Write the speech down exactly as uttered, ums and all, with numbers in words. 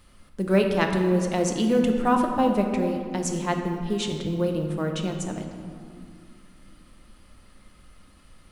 The great captain was as eager to profit by victory as he had been patient in waiting for a chance of it.